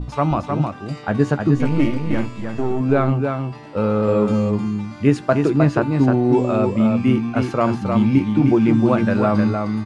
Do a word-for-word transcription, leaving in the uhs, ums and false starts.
asrama asrama tu ada satu bilik yang kita orang um, dia sepatutnya satu, satu uh, bilik asram bilik tu boleh muat dalam